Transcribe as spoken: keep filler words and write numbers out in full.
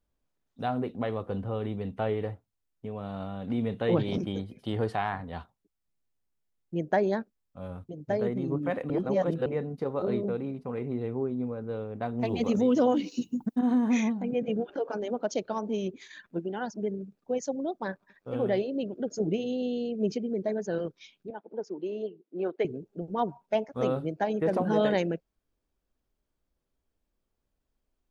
Đang định bay vào Cần Thơ đi miền Tây đây, nhưng mà đi miền Tây Ui, thì thì thì hơi xa nhỉ. miền Tây á? Ờ, Miền miền Tây Tây đi vui thì phết đấy, tốn lúc tiền. tớ điên chưa vợ thì Ừ, tớ đi trong đấy thì thấy vui, nhưng mà giờ đang thanh rủ niên thì vợ đi. vui thôi. Thanh niên thì vui thôi, còn nếu mà có trẻ con thì bởi vì nó là miền quê sông nước mà. Thế hồi Ờ, đấy mình cũng được rủ đi, mình chưa đi miền Tây bao giờ nhưng mà cũng được rủ đi nhiều tỉnh đúng không, ven các tỉnh ờ, miền Tây, thế Cần trong miền Thơ Tây, này mà.